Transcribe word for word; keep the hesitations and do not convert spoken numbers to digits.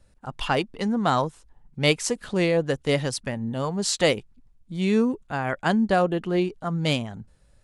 a pipe in the mouth, makes it clear that there has been no mistake. You are undoubtedly a man.